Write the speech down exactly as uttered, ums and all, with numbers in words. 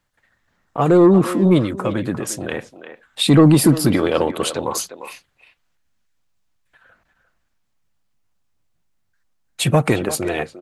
あれを海に浮かべてですね、シロギス釣りをやろうとしてます。千葉県ですね。